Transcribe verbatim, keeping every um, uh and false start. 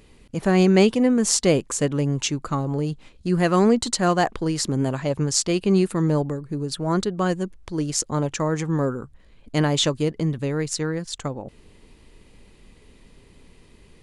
"If I am making a mistake," said Ling Chu calmly, "you have only to tell that policeman that I have mistaken you for Milburgh, who is wanted by the police on a charge of murder, and I shall get into very serious trouble."